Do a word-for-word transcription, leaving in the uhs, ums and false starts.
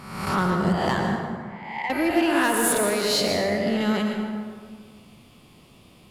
um, with them. Everybody has a story to share, you know, and